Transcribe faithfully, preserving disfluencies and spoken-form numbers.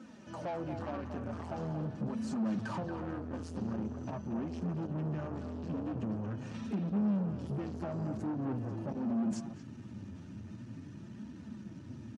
quality product in the home, what's the right color, what's the right operation of the window and the door, and really they follow through with the quality and